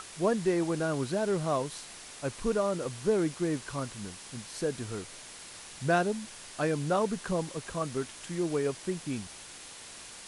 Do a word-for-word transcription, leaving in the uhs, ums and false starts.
One day when I was at her house, I put on a very grave countenance and said to her, "Madam, I am now become a convert to your way of thinking.